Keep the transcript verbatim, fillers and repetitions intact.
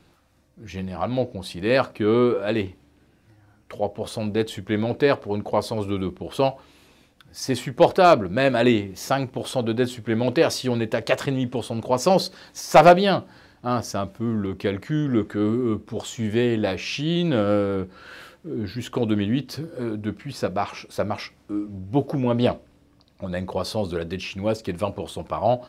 généralement, considèrent que, allez, trois pour cent de dette supplémentaire pour une croissance de deux pour cent, c'est supportable. Même, allez, cinq pour cent de dette supplémentaire, si on est à quatre virgule cinq pour cent de croissance, ça va bien. Hein, c'est un peu le calcul que poursuivait la Chine euh, jusqu'en deux mille huit. Euh, depuis, ça marche, ça marche euh, beaucoup moins bien. On a une croissance de la dette chinoise qui est de vingt pour cent par an.